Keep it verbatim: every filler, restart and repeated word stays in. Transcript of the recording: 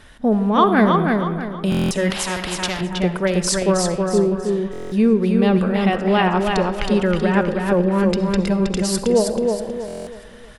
Oh, Marn, answered Happy Jack the Gray Squirrel, who, you remember, had laughed at Peter Rabbit for wanting to go to school.